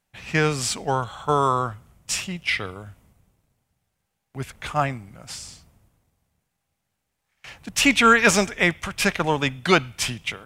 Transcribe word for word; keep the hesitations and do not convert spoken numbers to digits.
his or her teacher with kindness. The teacher isn't a particularly good teacher.